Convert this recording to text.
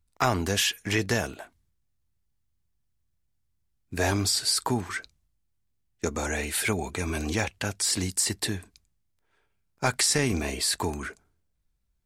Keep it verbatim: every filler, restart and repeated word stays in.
Anders Rydell. Vems skor? Jag börjar i fråga, men hjärtat slits itu. Ack, säg mig, skor,